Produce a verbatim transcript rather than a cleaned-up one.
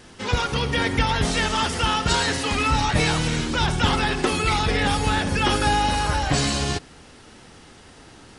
Cuando tú te canses, vas a ver su gloria, vas a ver su gloria, muéstrame.